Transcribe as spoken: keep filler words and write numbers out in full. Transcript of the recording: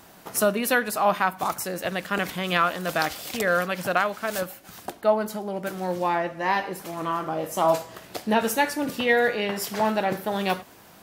So these are just all half boxes, and they kind of hang out in the back here. And like I said, I will kind of go into a little bit more why that is going on by itself. Now this next one here is one that I'm filling up